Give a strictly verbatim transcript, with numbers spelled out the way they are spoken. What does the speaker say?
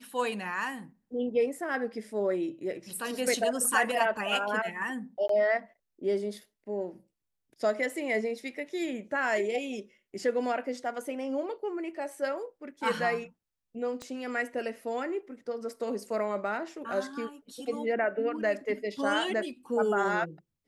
foi, né? Ninguém sabe o que foi. E, Eles estão investigando o cyber-ataque, né? É, e a gente, pô... Só que assim, a gente fica aqui, tá, e aí? E chegou uma hora que a gente tava sem nenhuma comunicação, porque Aham. daí não tinha mais telefone, porque todas as torres foram abaixo. Acho que Ai, que o gerador loucura, deve ter que fechado, deve ter pânico! acabado.